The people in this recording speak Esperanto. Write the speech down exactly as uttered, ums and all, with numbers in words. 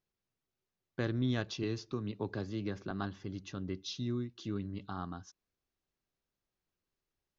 Per mia ĉeesto mi okazigas la malfeliĉon de ĉiuj, kiujn mi amas.